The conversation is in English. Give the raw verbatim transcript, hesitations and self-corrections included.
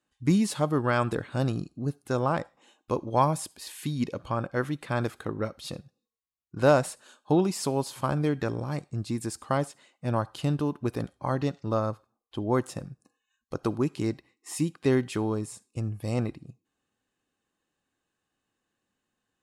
Bees hover round their honey with delight, but wasps feed upon every kind of corruption. Thus, holy souls find their delight in Jesus Christ and are kindled with an ardent love towards him. But the wicked seek their joys in vanity.